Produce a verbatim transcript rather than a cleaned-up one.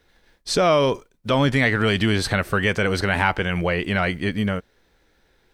So the only thing I could really do is just kind of forget that it was going to happen and wait. You know, I, it, you know,